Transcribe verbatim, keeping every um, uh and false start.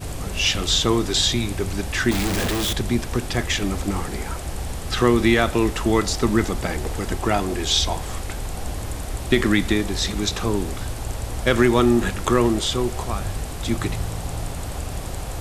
shall sow the seed of the tree that is to be the protection of Narnia. Throw the apple towards the riverbank where the ground is soft. Diggory did as he was told. Everyone had grown so quiet you could